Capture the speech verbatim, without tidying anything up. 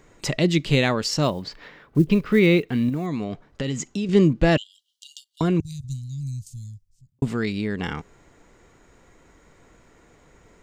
To educate ourselves, we can create a normal that is even better than the one we have been longing for for over a year now.